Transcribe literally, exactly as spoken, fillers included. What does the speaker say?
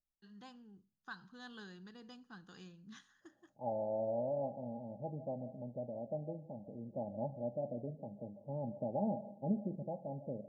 เด้งฝั่งเพื่อนเลยไม่ได้เด้งฝั่งตัวเอง อ๋ออ่าอ่าถ้าเป็นแฟนมันมันจะแบบว่าต้องเด้งฝั่งตัวเองก่อนเนาะแล้วก็ไปเด้งฝั่งตรงข้ามแต่ว่าอันนี้คือเฉพาะการเสิร์ฟ